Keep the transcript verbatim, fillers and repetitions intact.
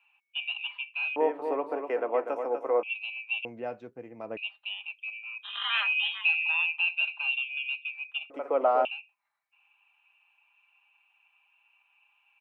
Solo perché una volta stavo provando un viaggio per il Madagascar particolare.